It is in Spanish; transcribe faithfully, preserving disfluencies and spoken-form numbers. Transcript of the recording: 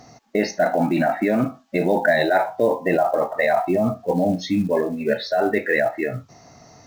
Esta combinación evoca el acto de la procreación como un símbolo universal de creación.